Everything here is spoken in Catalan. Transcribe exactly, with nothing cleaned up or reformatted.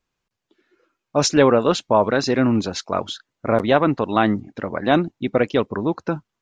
Els llauradors pobres eren uns esclaus: rabiaven tot l'any treballant i per aquí el producte.